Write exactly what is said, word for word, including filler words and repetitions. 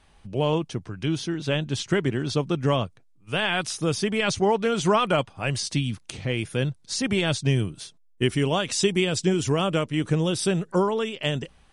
blow to producers and distributors of the drug. That's the C B S World News Roundup. I'm Steve Kathan, C B S News. If you like C B S News Roundup, you can listen early and